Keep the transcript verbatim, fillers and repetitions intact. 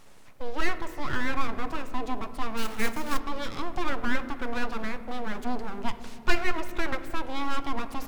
या किसी और वजह से जो बच्चे हैं हाजिर होते हैं, इनके आबाद तो कमरा जमात में मौजूद होंगे। ताहम इसका मकसद ये है कि बच्चे